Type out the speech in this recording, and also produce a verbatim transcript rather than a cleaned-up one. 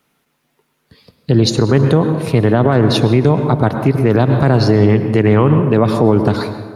El instrumento generaba el sonido a partir de lámparas de neón de bajo voltaje.